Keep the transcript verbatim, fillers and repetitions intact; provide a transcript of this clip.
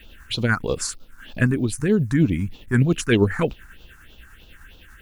of Atlas, and it was their duty in which they were helped